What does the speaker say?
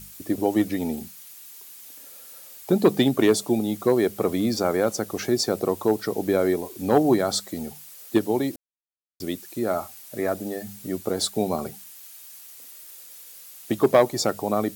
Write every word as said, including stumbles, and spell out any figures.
vo Virgínii. Tento tím prieskumníkov je prvý za viac ako šesťdesiat rokov, čo objavil novú jaskyňu, kde boli zvitky a riadne ju preskúmali. Vykopávky sa konali